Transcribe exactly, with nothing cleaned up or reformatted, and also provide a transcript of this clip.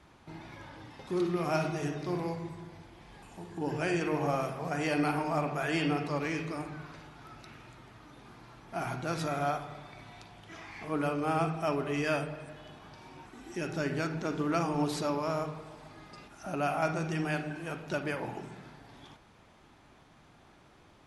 كل هذه الطرق وغيرها وهي نحو أربعين طريقة أحدثها علماء أولياء يتجدد لهم الثواب على عدد من يتبعهم.